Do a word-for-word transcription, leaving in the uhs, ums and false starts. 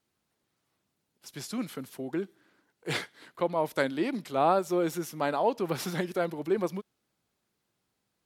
Was bist du denn für ein Vogel? Komm auf dein Leben klar, so, es ist mein Auto, was ist eigentlich dein Problem? Was muss